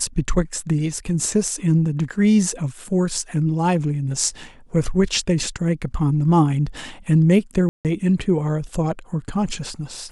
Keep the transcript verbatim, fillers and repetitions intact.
difference betwixt these consists in the degrees of force and liveliness with which they strike upon the mind, and make their way into our thought or consciousness.